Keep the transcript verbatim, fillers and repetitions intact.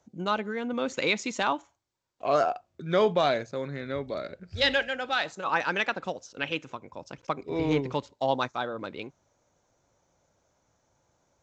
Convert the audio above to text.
not agree on the most? The A F C South? Uh, no bias. I want to hear no bias. Yeah, no, no, no bias. No, I, I mean, I got the Colts, and I hate the fucking Colts. I fucking Ooh. hate the Colts with all my fiber of my being.